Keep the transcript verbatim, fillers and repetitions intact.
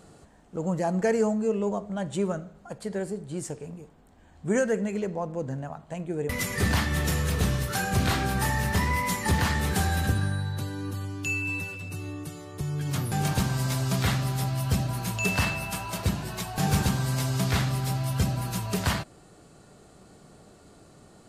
लोगों को जानकारी होंगी और लोग अपना जीवन अच्छी तरह से जी सकेंगे। वीडियो देखने के लिए बहुत बहुत धन्यवाद। Thank you very much.